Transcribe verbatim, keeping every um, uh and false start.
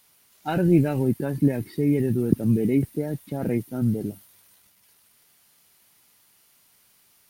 Argi dago ikasleak sei ereduetan bereiztea txarra izan dela.